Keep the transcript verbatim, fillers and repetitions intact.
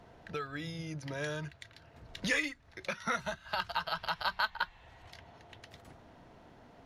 The reeds, man. Yeet!